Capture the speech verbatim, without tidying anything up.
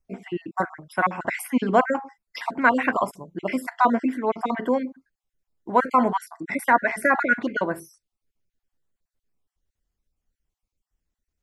الفلفل بره بصراحه، بحس ان اللي بره مش حاطين عليه حاجه اصلا، لا بحس بطعم فلفل ولا طعم توم ولا طعم بصل، بحس بحسها عباره عن كبده وبس.